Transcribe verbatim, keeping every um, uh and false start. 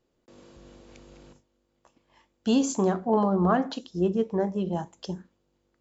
песня о мой мальчик едет на девятке.